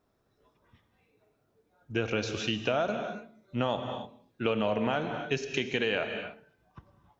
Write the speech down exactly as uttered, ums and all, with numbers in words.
¿De resucitar? No, lo normal es que crea.